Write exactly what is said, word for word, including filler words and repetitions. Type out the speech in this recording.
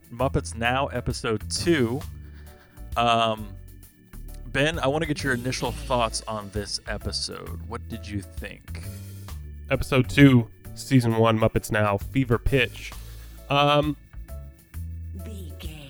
Muppets Now, episode two. Um, Ben, I want to get your initial thoughts on this episode. What did you think? Episode two, season one, Muppets Now, Fever Pitch. Um, Be gay.